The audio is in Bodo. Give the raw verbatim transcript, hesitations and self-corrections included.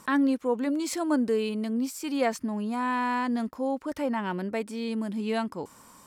आंनि प्रब्लेमनि सोमोन्दै नोंनि सिरियास नङिआ नोंखौ फोथायनाङामोन बायदि मोनहोयो आंखौ।